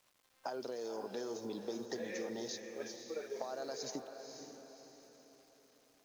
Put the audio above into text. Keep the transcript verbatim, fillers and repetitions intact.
alrededor de dos mil veinte millones para las instituciones